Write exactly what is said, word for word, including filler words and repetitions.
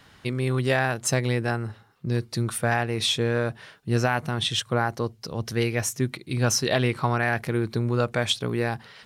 Mi ugye Cegléden nőttünk fel, és uh, ugye az általános iskolát ott, ott végeztük. Igaz, hogy elég hamar elkerültünk Budapestre, ugye